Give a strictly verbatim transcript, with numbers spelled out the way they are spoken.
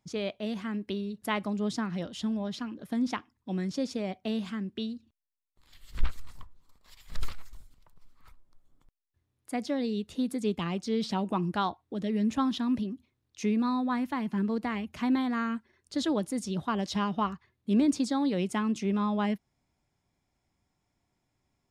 谢谢 A 和 B 在工作上还有生活上的分享。我们谢谢 A 和 B。 在这里替自己打一支小广告，我的原创商品橘猫 WiFi 帆布袋开卖啦！这是我自己画的插画，里面其中有一张橘猫 WiFi